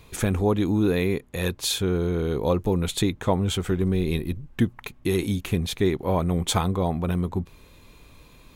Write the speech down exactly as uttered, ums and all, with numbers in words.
fandt hurtigt ud af, at øh, Aalborg Universitet kom selvfølgelig med en, et dybt A I-kendskab og nogle tanker om, hvordan man kunne